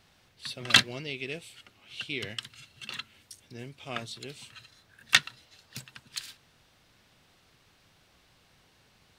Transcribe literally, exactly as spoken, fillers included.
somehow one negative here, and then positive,